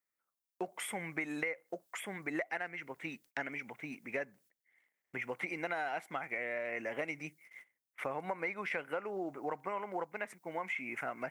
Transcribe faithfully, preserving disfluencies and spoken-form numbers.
اقسم بالله اقسم بالله انا مش بطيء، انا مش بطيء بجد، مش بطيء ان انا اسمع الاغاني دي. فهم لما يجوا يشغلوا وربنا لهم وربنا يسيبكم وامشي، فما